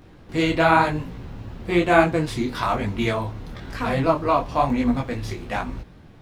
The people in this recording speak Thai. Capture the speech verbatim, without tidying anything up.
เพดานเพดานเป็นสีขาวอย่างเดียวไอ้รอบๆห้องนี้มันก็เป็นสีดำ